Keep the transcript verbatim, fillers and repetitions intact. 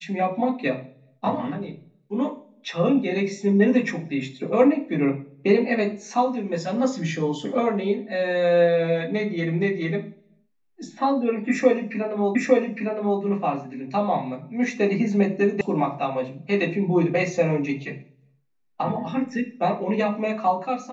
paylaşım yapmak ya. Hı Ama hı. hani bunu çağın gereksinimleri de çok değiştiriyor. Örnek veriyorum. Benim evet sallıyorum mesela nasıl bir şey olsun? Örneğin eee, ne diyelim ne diyelim? Sallıyorum ki şöyle bir planım oldu, şöyle bir planım olduğunu farz edelim, tamam mı? Müşteri hizmetleri de kurmakta amacım. Hedefim buydu beş sene önceki. Hı Ama hı. artık ben onu yapmaya kalkarsam